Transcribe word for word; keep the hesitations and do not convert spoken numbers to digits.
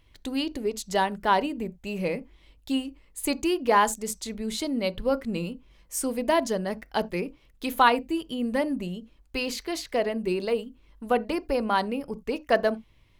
tweet ਵਿੱਚ ਜਾਣਕਾਰੀ ਦਿੱਤੀ ਹੈ ਕਿ ਸਿਟੀ ਗੈਸ ਡਿਸਟ੍ਰੀਬਿਊਸ਼ਨ ਨੈੱਟਵਰਕ ਨੇ ਸੁਵਿਧਾਜਨਕ ਅਤੇ ਕਿਫਾਇਤੀ ਈਂਧਨ ਦੀ ਪੇਸ਼ਕਸ਼ ਕਰਨ ਦੇ ਲਈ ਵੱਡੇ ਪੈਮਾਨੇ ਉੱਤੇ ਕਦਮ